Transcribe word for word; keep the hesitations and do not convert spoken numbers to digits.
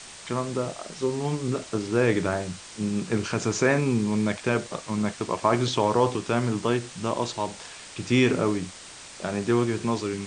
الكلام ده اظن لا، ازاي يا جدعان؟ م، الخسسان وانك تبقى وانك تبقى في عجز سعرات وتعمل دايت ده اصعب كتير قوي. يعني دي وجهة نظري.